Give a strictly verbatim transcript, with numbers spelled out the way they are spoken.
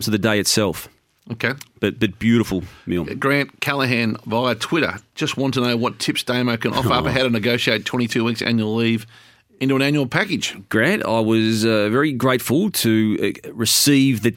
of the day itself. Okay. But but beautiful meal. Grant Callahan via Twitter just want to know what tips Damo can offer oh. up how to negotiate twenty-two weeks annual leave into an annual package. Grant, I was uh, very grateful to uh, receive the